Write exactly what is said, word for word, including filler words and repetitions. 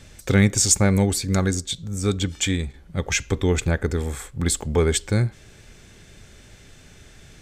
Страните с най-много сигнали за, за джебчии, ако ще пътуваш някъде в близко бъдеще.